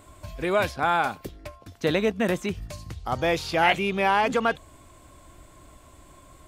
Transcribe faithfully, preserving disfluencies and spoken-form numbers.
Reverse. हाँ चलेगा इतने रसी। अबे शादी में आया जो मत